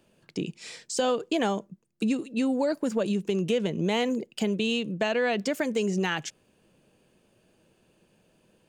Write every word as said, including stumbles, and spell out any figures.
So, you know, you, you work with what you've been given. Men can be better at different things naturally.